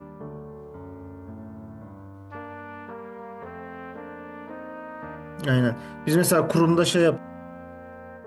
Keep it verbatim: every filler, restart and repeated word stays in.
Aynen. Biz mesela kurumda şey yap